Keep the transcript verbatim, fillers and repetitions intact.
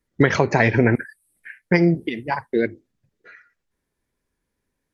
ไม่เข้าใจทั้งนั้นแม่งเขียนยากเกิน